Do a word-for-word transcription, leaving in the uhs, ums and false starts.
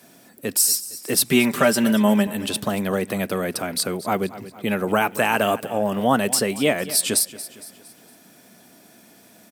It's it's being present in the moment and just playing the right thing at the right time. So I would, you know, to wrap that up all in one, I'd say, yeah, it's just